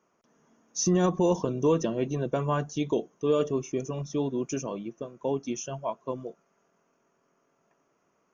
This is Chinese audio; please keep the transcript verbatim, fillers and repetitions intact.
新加坡很多奖学金的颁发机构都要求学生修读至少一份高级深化科目。